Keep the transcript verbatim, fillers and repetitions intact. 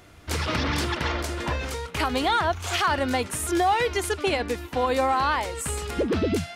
Coming up, how to make snow disappear before your eyes.